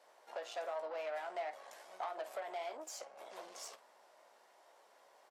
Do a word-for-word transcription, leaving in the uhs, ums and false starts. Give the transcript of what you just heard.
pushed out all the way around there on the front end. And